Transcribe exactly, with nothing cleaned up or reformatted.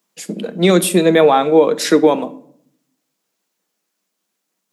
什么的。你有去那边玩过吃过吗？